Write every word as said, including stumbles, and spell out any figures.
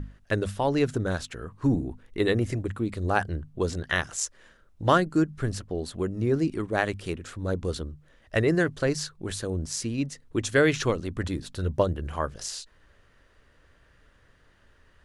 and the folly of the master, who, in anything but Greek and Latin, was an ass. My good principles were nearly eradicated from my bosom, and in their place were sown seeds which very shortly produced an abundant harvest.